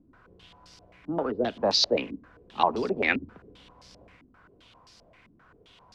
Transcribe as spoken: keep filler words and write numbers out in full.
What was that best thing? I'll do it again.